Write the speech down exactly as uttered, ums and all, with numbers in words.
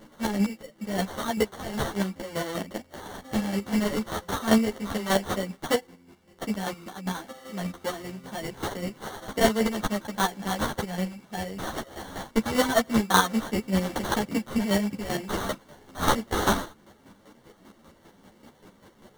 um, the Hobbit is a lot. Uh, you know, Hobbit is like the you know, about like one post. So we're going to talk about like the one post. If you want to open the Bible, you know, the second to him, you know,